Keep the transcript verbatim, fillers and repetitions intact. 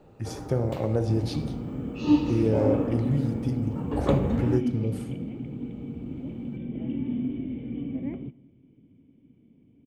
Et c'était un, un asiatique. Et, euh, et lui, il était mais, complètement fou.